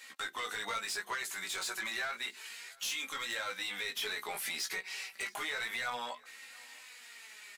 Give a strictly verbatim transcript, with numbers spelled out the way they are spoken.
Per quello che riguarda i sequestri, diciassette miliardi, cinque miliardi invece le confische. E qui arriviamo